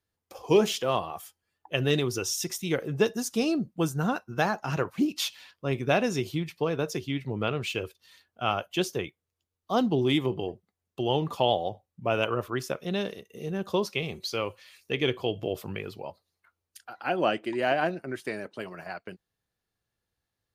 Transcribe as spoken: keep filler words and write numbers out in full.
pushed off. And then it was a sixty yard. Th- this game was not that out of reach. Like, that is a huge play. That's a huge momentum shift. Uh, just a unbelievable blown call by that referee staff in a, in a close game. So they get a cold bull from me as well. I like it. Yeah. I understand that play when it happened.